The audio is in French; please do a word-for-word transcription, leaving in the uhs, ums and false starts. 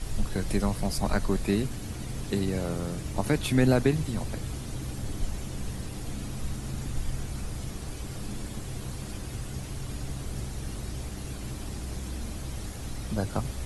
Donc euh, tes enfants sont à côté et euh, en fait tu mènes la belle vie en fait. D'accord.